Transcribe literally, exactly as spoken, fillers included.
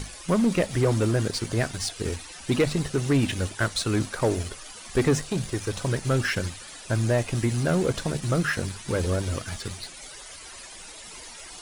When we get beyond the limits of the atmosphere, we get into the region of absolute cold, because heat is atomic motion, and there can be no atomic motion where there are no atoms.